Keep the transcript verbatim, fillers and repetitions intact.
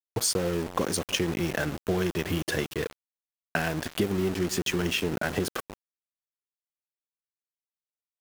So got his opportunity, and boy did he take it. And given the injury situation and his